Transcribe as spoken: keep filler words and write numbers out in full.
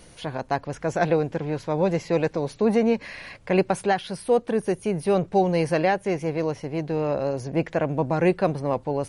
Так вы сказали ў інтэрв'ю «Свабодзе» сёлета ў студзені, калі пасля шэсцьсот трыццаць дзён поўнай ізаляцыі з'явілася відэо з Віктарам Бабарыкам з Новапола